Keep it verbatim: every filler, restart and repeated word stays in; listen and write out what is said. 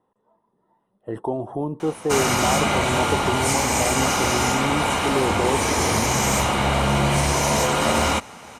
El conjunto se enmarca en una pequeña montaña con un minúsculo bosque.